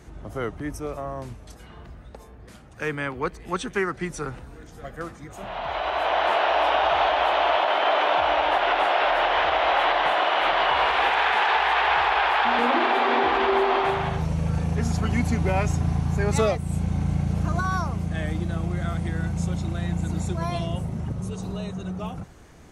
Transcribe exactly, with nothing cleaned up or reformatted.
My favorite pizza, um... Hey, man, what's, what's your favorite pizza? My favorite pizza? This is for YouTube, guys. Say what's yes. up. Hello. Hey, you know, we're out here switching lanes in the Super Bowl, switching lanes in the golf.